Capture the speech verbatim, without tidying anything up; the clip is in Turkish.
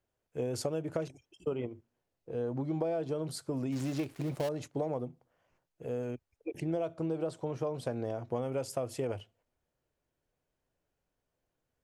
Ee, sana birkaç bir şey sorayım. Ee, bugün bayağı canım sıkıldı. İzleyecek film falan hiç bulamadım. Ee, Filmler hakkında biraz konuşalım seninle ya. Bana biraz tavsiye ver.